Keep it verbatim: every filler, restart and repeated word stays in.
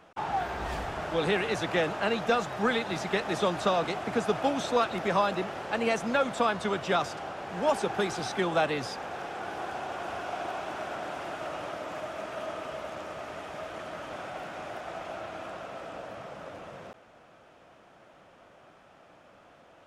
Well, here it is again, and he does brilliantly to get this on target because the ball's slightly behind him and he has no time to adjust. What a piece of skill that is.